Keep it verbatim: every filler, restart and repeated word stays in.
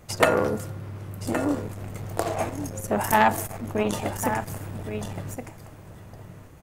So, so half green, half green capsicum.